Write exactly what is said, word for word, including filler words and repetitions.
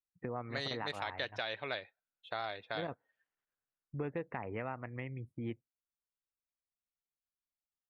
คือว่ามันไม่ไม่ค่อยหลาไม่กหขาลายเนาะแก่ใจเท่าไหร่ใช่ใช่แล้วแบบเบอร์เกอร์ไก่ใช่ป่ะมันไม่มีชีส